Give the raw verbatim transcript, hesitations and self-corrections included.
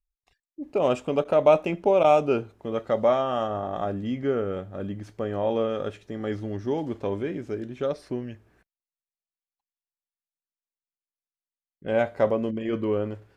Então, acho que quando acabar a temporada, quando acabar a liga, a liga espanhola, acho que tem mais um jogo, talvez, aí ele já assume. É, acaba no meio do ano.